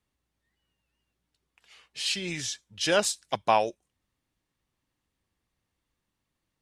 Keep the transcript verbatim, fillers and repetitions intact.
She's just about.